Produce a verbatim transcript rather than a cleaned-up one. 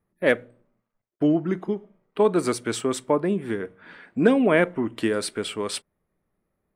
É público, todas as pessoas podem ver. Não é porque as pessoas